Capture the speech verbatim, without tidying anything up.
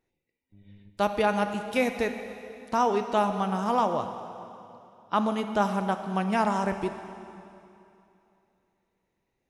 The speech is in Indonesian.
Tapi angat iketet tahu itah mana halawa. Amun itah hendak menyarah arepit